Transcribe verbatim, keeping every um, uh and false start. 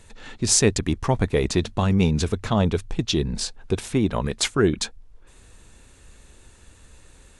is said to be propagated by means of a kind of pigeons that feed on its fruit.